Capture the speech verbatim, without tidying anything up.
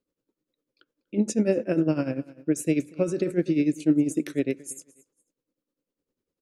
"Intimate and Live" received positive reviews from music critics.